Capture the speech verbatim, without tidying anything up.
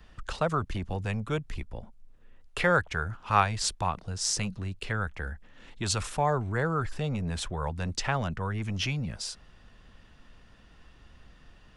clever people than good people. Character, high, spotless, saintly character, is a far rarer thing in this world than talent or even genius.